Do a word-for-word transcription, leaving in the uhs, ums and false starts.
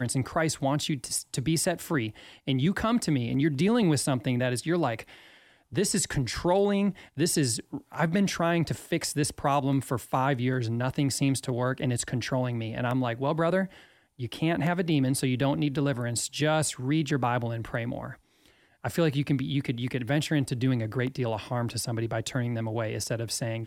and Christ wants you to, to be set free, and you come to me and you're dealing with something that is, you're like, this is controlling, this is, I've been trying to fix this problem for five years and nothing seems to work and it's controlling me. And I'm like, well, brother, you can't have a demon, so you don't need deliverance. Just read your Bible and pray more. I feel like you can be, you could, you could venture into doing a great deal of harm to somebody by turning them away instead of saying,